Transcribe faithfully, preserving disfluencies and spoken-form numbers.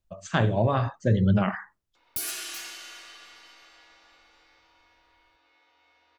菜肴吗？在你们那儿？